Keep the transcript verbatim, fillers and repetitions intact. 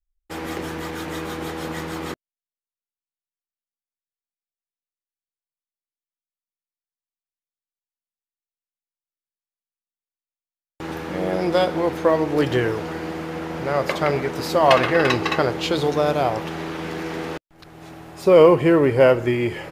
And that will probably do. Now it's time to get the saw out of here and kind of chisel that out. So here we have the